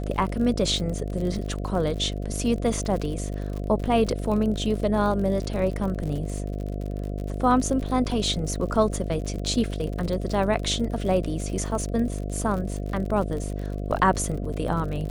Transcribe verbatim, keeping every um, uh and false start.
the academicians at the little college pursued their studies or played at forming juvenile military companies. The farms and plantations were cultivated chiefly under the direction of ladies whose husbands, sons, and brothers were absent with the army.